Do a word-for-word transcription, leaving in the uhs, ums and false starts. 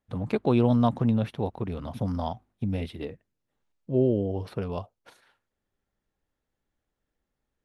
でも結構いろんな国の人が来るような、そんなイメージで。おお、それは。